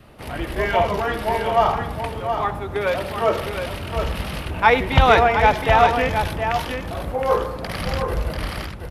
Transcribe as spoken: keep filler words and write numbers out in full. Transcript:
How do you feel? So far, so good. That's good. good. How you feeling? How you feeling? Nostalgic? Nostalgic? Of course. Of course.